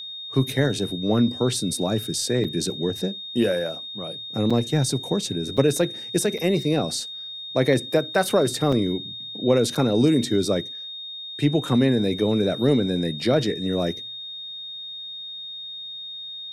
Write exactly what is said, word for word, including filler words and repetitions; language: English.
who cares if one person's life is saved? Is it worth it? Yeah, yeah, right. And I'm like, yes, of course it is. But it's like it's like anything else. Like I that that's what I was telling you. What I was kind of alluding to is like people come in and they go into that room and then they judge it, and you're like,